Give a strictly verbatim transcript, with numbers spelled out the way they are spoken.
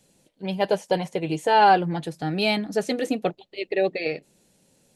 Mis gatas están esterilizadas, los machos también. O sea, siempre es importante, yo creo que